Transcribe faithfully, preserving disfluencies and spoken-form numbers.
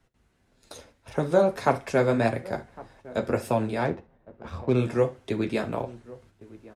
Rhyfel Cartref America, Y Brythoniaid, a Chwyldro Diwydiannol.